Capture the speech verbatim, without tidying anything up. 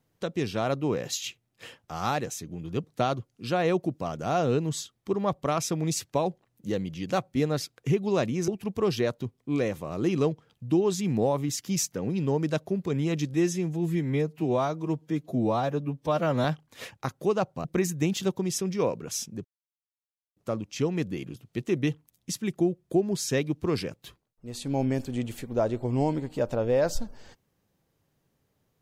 Tapejara do Oeste. A área, segundo o deputado, já é ocupada há anos por uma praça municipal e a medida apenas regulariza outro projeto, leva a leilão doze imóveis que estão em nome da Companhia de Desenvolvimento Agropecuário do Paraná, a Codapar. O presidente da Comissão de Obras, deputado Tião Medeiros, do P T B, explicou como segue o projeto. Nesse momento de dificuldade econômica que atravessa,